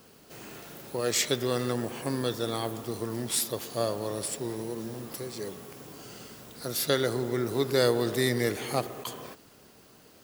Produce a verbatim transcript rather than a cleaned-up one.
وأشهد أن محمدًا عبده المصطفى ورسوله المنتجب أرسله بالهدى ودين الحق